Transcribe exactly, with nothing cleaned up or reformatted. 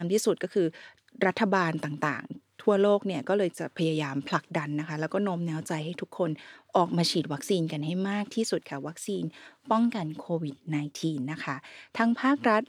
ที่สุดก็คือรัฐบาลต่างๆทั่วโลกเนี่ยก็เลยจะพยายามผลักดันนะคะแล้วก็โน้มน้าวใจให้ทุกคนออกมาฉีดวัคซีนกันให้มากที่สุดค่ะวัคซีนป้องกันโควิด สิบเก้า นะคะทั้งภาครัฐ